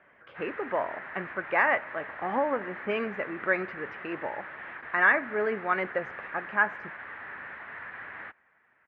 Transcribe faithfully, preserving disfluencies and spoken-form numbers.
capable and forget like all of the things that we bring to the table. And I really wanted this podcast to